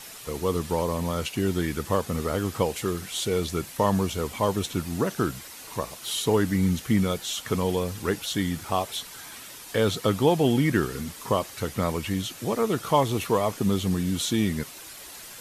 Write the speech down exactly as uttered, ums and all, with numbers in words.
The weather brought on last year, the Department of Agriculture says that farmers have harvested record crops, soybeans, peanuts, canola, rapeseed, hops. As a global leader in crop technologies, what other causes for optimism are you seeing?